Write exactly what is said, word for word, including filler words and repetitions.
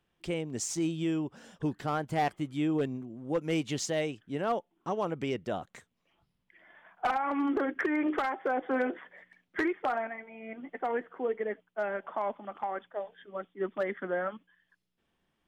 came to see you, who contacted you, and what made you say, you know, I want to be a Duck? Um, the recruiting process is pretty fun. I mean, it's always cool to get a, a call from a college coach who wants you to play for them.